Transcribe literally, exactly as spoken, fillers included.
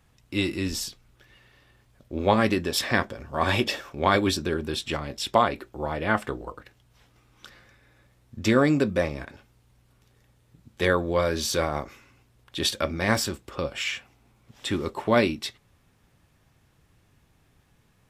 is, why did this happen, right? Why was there this giant spike right afterward? During the ban, there was uh, just a massive push to equate